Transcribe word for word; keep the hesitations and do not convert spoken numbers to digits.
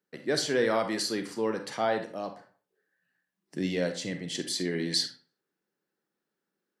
Yesterday, obviously, Florida tied up the uh, championship series